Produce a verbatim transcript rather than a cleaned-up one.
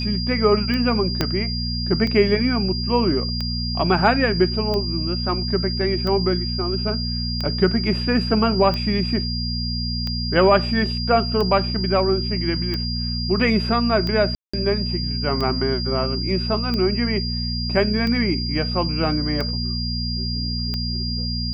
çiftlikte gördüğün zaman köpeği, köpek eğleniyor, mutlu oluyor. Ama her yer beton olduğunda sen bu köpekten yaşama bölgesini alırsan yani köpek ister istemez vahşileşir. Ve vahşileştikten sonra başka bir davranışa girebilir. Burada insanlar biraz kendilerine çeki düzen vermeleri lazım. İnsanların önce bir kendilerine bir yasal düzenleme yapıp